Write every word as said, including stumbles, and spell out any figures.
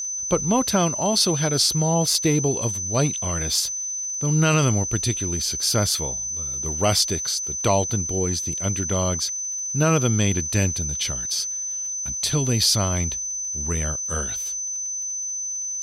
But Motown also had a small stable of white artists, though none of them were particularly successful. The, the Rustics, the Dalton Boys, the Underdogs, none of them made a dent in the charts until they signed Rare Earth.